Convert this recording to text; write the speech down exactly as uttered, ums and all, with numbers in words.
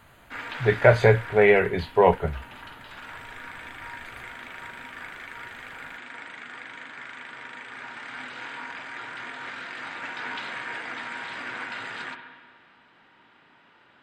The cassette player is broken.